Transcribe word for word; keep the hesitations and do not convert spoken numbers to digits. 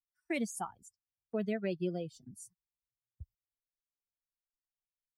criticized for their regulations.